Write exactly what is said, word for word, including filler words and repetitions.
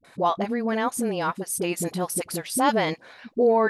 while everyone else in the office stays until six or seven, or